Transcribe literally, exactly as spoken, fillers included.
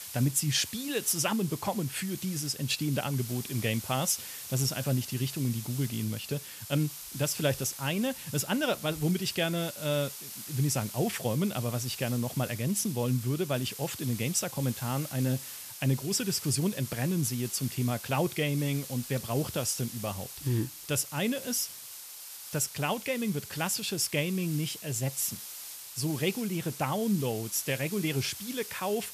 damit sie Spiele zusammenbekommen für dieses entstehende Angebot im Game Pass. Das ist einfach nicht die Richtung, in die Google gehen möchte. Ähm, das ist vielleicht das eine. Das andere, womit ich gerne, äh, will nicht sagen aufräumen, aber was ich gerne nochmal ergänzen wollen würde, weil ich oft in den GameStar-Kommentaren eine, eine große Diskussion entbrennen sehe zum Thema Cloud Gaming und wer braucht das denn überhaupt? Mhm. Das eine ist, das Cloud Gaming wird klassisches Gaming nicht ersetzen. So reguläre Downloads, der reguläre Spielekauf